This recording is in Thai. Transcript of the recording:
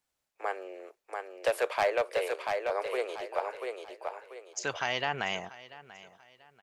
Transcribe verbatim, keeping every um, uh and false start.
มันมันจะเซอร์ไพรส์เราจะเซอร์ไพรส์เราต้องพูดอย่างนี้ดีกว่าต้องพูดอย่างนี้ดีกว่าเซอร์ไพรส์ด้านไหนอ่ะ